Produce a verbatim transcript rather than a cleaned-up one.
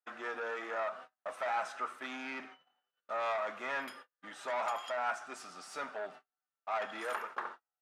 get a, uh, a faster feed. Uh, again, you saw how fast, this is a simple idea, but